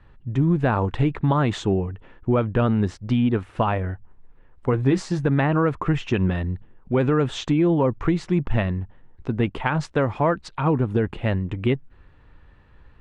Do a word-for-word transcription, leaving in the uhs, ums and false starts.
do thou take my sword, who have done this deed of fire. For this is the manner of Christian men, whether of steel or priestly pen, that they cast their hearts out of their ken to get